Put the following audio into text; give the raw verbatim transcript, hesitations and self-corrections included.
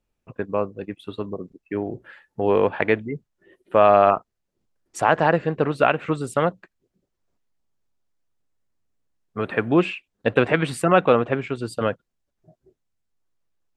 بقعد اجيب صوصات باربيكيو والحاجات دي. فساعات عارف انت الرز، عارف رز السمك؟ ما بتحبوش؟ انت ما بتحبش السمك ولا ما بتحبش رز السمك؟